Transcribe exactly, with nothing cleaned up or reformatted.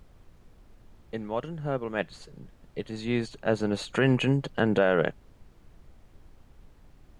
In modern herbal medicine, it is used as an astringent and diuretic.